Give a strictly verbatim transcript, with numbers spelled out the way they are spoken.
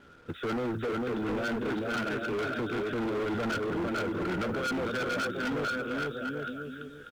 Son los determinantes para que estos hechos no vuelvan a terminar, porque no podemos ser racionales